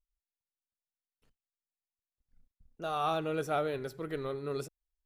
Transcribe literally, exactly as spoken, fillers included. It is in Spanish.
No, no le saben, es porque no, no les